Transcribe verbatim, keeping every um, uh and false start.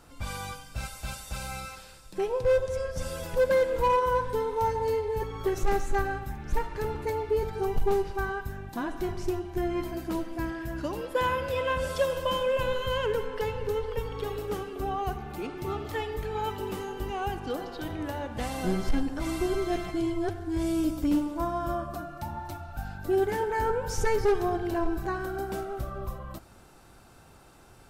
Cánh bướm xinh xinh của bên hoa, hương hoa ngây ngất từ xa xa, sắc thắm cánh biết không phôi pha, hoa thêm xinh tươi vẫn câu ca. Không gian như nắng trong bao la, lúc cánh bướm nâng trong hương hoa, tiếng bướm thanh thang ngơ ngác gió xuân là đà. Mùa xuân ấm bướm ngất ngây ngất ngây tình hoa, như đang đắm say du hồn lòng ta.